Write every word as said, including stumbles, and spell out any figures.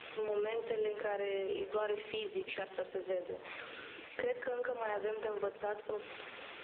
Sunt momentele în care îi doare fizic și asta se vede. Cred că încă mai avem de învățat